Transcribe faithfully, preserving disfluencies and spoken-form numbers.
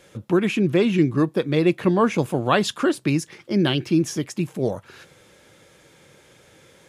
a British invasion group that made a commercial for Rice Krispies in nineteen sixty-four.